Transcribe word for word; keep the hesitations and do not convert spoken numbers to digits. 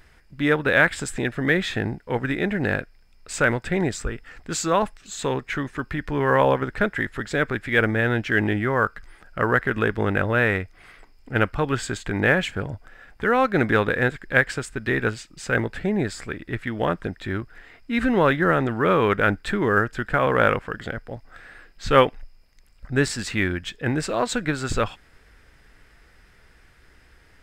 be able to access the information over the internet simultaneously. This is also true for people who are all over the country. For example, if you got a manager in New York, a record label in L A, and a publicist in Nashville, they're all going to be able to access the data simultaneously if you want them to, even while you're on the road on tour through Colorado, for example. So this is huge, and this also gives us a